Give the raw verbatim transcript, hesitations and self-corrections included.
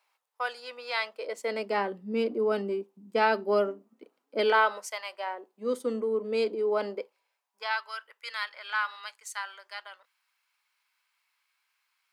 Hol yimiyanke e Sénégal meeɗi wonde jagorde e laamu Sénégal? Youssou Ndour meeɗi wonde jagorde pinal e laamu Macky Sall gadano.